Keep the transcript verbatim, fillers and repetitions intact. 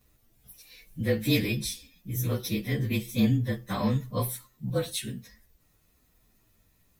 The village is located within the Town of Birchwood.